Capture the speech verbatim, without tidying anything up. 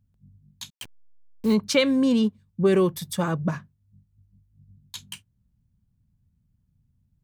Nche mmiri nwere ọtụtụ agba.